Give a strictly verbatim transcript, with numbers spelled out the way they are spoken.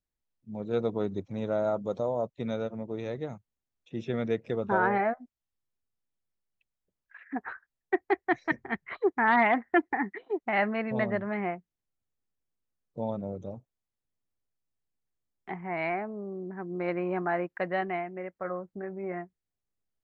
मुझे तो कोई दिख नहीं रहा है, आप बताओ आपकी नज़र में कोई है क्या? शीशे में देख के हाँ बताओ आप। है। हाँ है। है, मेरी कौन? नजर में है। कौन है बताओ। है। हम मेरी हमारी कजन है, मेरे पड़ोस में भी है।